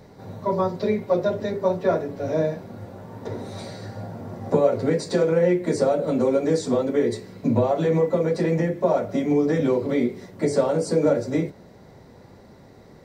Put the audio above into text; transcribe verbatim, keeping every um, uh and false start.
ਕੌਮਾਂਤਰੀ ਪੱਧਰ ਤੇ ਪਹੁੰਚਾ ਦਿੱਤਾ ਹੈ। ਭਾਰਤ ਵਿੱਚ ਚੱਲ ਰਹੇ ਕਿਸਾਨ ਅੰਦੋਲਨ ਦੇ ਸਬੰਧ ਵਿੱਚ ਬਾਹਰਲੇ ਮੁਲਕਾਂ ਵਿੱਚ ਰਹਿੰਦੇ ਭਾਰਤੀ ਮੂਲ ਦੇ ਲੋਕ ਵੀ ਕਿਸਾਨ ਸੰਘਰਸ਼ ਦੀ